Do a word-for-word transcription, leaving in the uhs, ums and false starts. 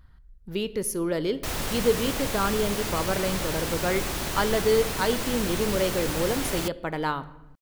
வீட்டு சூழலில், இது வீட்டு தானியங்கி பவர்லைன் தொடர்புகள் அல்லது ஐ பி நெறிமுறைகள் மூலம் செய்யப்படலாம்.